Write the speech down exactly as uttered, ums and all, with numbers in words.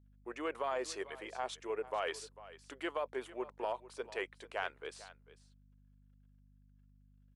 Would you advise him, if he asked your advice, to give up his wood blocks and take to canvas?